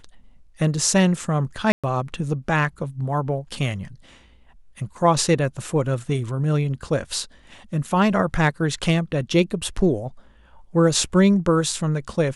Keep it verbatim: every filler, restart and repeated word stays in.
and descend from Kaibab to the back of Marble Canyon and cross it at the foot of the Vermilion Cliffs, and find our packers camped at Jacob's Pool, where a spring bursts from the cliff